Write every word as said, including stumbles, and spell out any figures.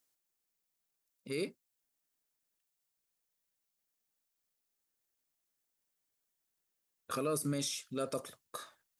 ايه؟ خلاص ماشي، لا تقلق.